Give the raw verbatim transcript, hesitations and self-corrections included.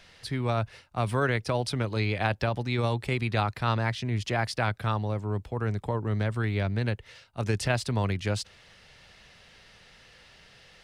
to uh, a verdict ultimately at W O K B dot com, action news jax dot com. We'll have a reporter in the courtroom every uh, minute of the testimony. Just